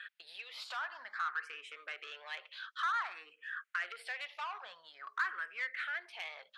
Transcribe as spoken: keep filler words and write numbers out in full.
you starting the conversation by being like, hi, I just started following you. I love your content.